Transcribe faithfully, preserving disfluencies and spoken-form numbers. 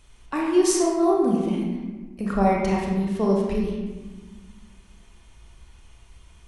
"Are you so lonely then?" inquired Daphne, full of pity.